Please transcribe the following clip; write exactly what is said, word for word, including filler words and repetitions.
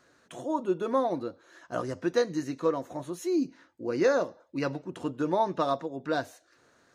trop de demandes. Alors il y a peut-être des écoles en France aussi, ou ailleurs, où il y a beaucoup trop de demandes par rapport aux places.